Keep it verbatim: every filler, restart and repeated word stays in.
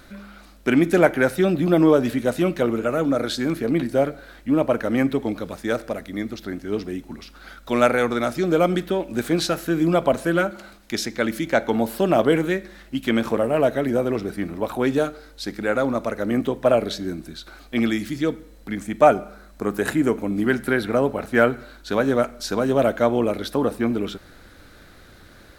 Permite la creación de una nueva edificación que albergará una residencia militar y un aparcamiento con capacidad para quinientos treinta y dos vehículos. Con la reordenación del ámbito, Defensa cede una parcela que se califica como zona verde y que mejorará la calidad de los vecinos. Bajo ella se creará un aparcamiento para residentes. En el edificio principal, protegido con nivel tres grado parcial, se va a llevar, se va a llevar a cabo la restauración de los